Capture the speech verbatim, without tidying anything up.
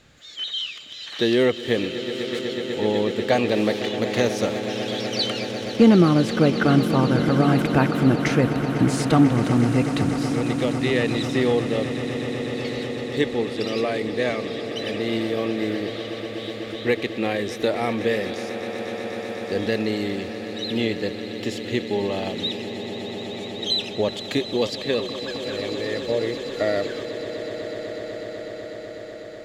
The European or the Gangan Makesa. Ginamala's great-grandfather arrived back from a trip and stumbled on the victims. When he got there and he see all the people, you know, lying down, and he only recognized the armbands, and then he knew that these people um, what was killed. And their body, uh,